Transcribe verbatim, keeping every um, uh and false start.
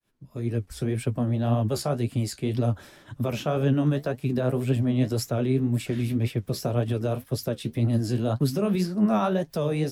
O ile sobie przypominam, ambasady chińskiej dla Warszawy. No my takich darów żeśmy nie dostali. Musieliśmy się postarać o dar w postaci pieniędzy dla uzdrowisk, no ale to jest